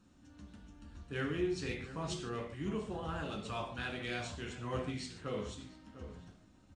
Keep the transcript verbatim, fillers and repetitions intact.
There is a cluster of beautiful islands off Madagascar's northeast coast.